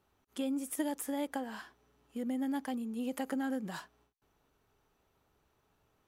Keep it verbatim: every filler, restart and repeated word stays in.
現実が辛いから夢の中に逃げたくなるんだ。